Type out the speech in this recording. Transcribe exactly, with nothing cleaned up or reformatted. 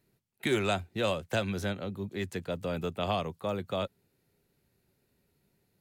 Kyllä, joo, tämmöisen, kun itse katsoin, tota, haarukka oli ka-